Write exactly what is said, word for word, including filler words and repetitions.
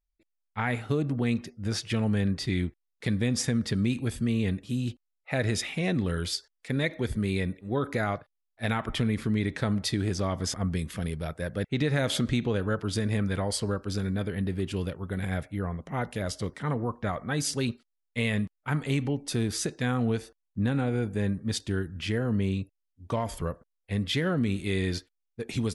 I hoodwinked this gentleman to convince him to meet with me, and he had his handlers connect with me and work out an opportunity for me to come to his office. I'm being funny about that, but he did have some people that represent him that also represent another individual that we're going to have here on the podcast. So it kind of worked out nicely. And I'm able to sit down with none other than Mister Jeremy Gawthrop. And Jeremy is, he was